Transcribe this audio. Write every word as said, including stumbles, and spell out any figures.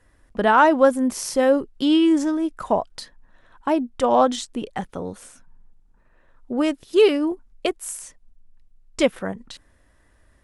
But I wasn't so easily caught. I dodged the Ethels. With you, it's different.